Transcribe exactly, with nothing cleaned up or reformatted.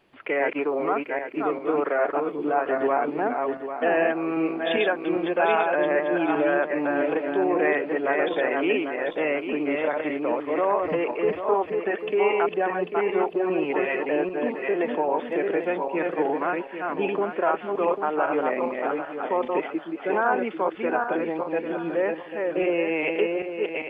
che è di Roma, il dottor Raduan, ehm, ci raggiungerà eh, il eh, rettore della Raceli, eh, quindi Fra Cristoforo, e questo perché abbiamo inteso unire eh, tutte le forze presenti a Roma di contrasto alla violenza, forze istituzionali, forze rappresentative e, e,